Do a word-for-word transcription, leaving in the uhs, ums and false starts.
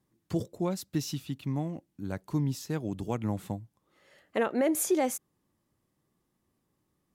Pourquoi spécifiquement la commissaire aux droits de l'enfant ? Alors, même si la